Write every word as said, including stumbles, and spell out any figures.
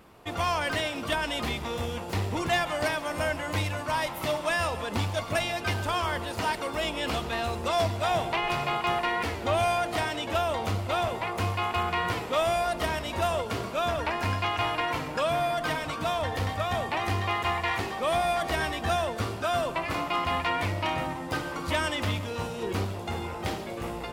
A boy named Johnny B. Good, who never ever learned to read or write so well, but he could play a guitar just like a ringing a bell. Go, go, go, Johnny, go, go, go, Johnny, go, go, go, Johnny, go, go, go, Johnny, go, go, Johnny B. Good.